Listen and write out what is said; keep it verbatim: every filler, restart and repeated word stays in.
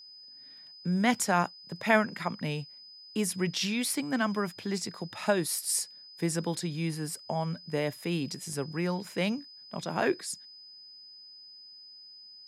Meta, the parent company, is reducing the number of political posts visible to users on their feed. This is a real thing, not a hoax.